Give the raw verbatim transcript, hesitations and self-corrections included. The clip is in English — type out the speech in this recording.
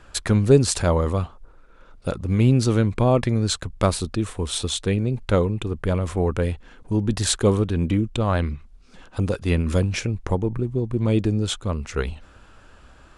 He is convinced, however, that the means of imparting this capacity for sustaining tone to the pianoforte will be discovered in due time, and that the invention probably will be made in this country.